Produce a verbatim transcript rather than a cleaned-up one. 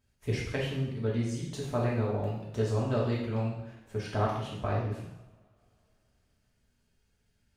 Wir sprechen über die siebte Verlängerung der Sonderregelung für staatliche Beihilfen.